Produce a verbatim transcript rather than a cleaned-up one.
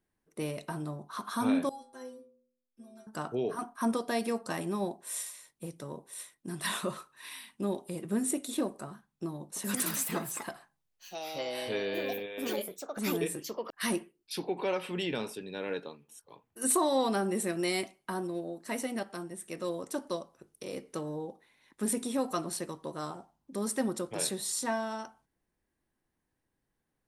で、あの、は半導はい。体のなんか、お、は半導体業界の、えっと、なんだろう、の、えー分析評価の仕事をしてました。へえ。そうです。へえ。え、そうなんです。はい。そこからフリーランスになられたんですか？そうなんですよね。あの、会社員だったんですけど、ちょっと、えっと、分析評価の仕事が、どうしてもちょっと出はい。社